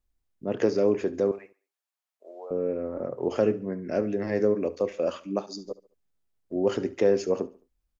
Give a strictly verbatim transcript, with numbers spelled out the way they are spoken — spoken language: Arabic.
مركز أول في الدوري، و- وخارج من قبل نهائي دوري الأبطال في آخر لحظة، وواخد الكاس واخد